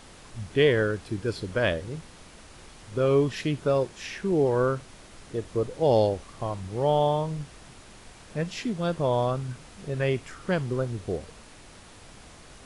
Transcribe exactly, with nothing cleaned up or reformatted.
dare to disobey, though she felt sure it would all come wrong, and she went on in a trembling voice.